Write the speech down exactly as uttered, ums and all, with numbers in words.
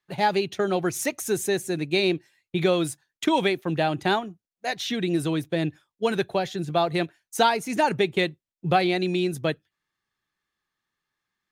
have eight turnovers, six assists in the game. He goes two of eight from downtown. That shooting has always been one of the questions about him. Size, he's not a big kid by any means, but